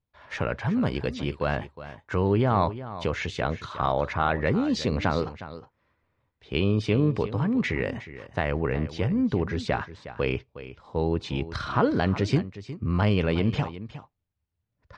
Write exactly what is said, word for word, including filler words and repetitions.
设了这么一个机关，主要就是想考察人性善恶。品行不端之人，在无人监督之下，会投起贪婪之心，昧了银票。